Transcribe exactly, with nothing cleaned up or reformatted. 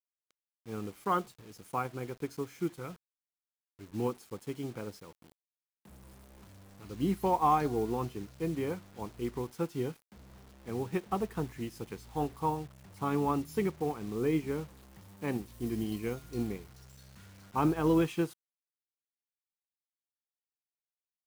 And on the front is a five megapixel shooter with modes for taking better selfies. Now, the V four i will launch in India on April thirtieth and will hit other countries such as Hong Kong, Taiwan, Singapore and Malaysia and Indonesia in May. I'm Aloysius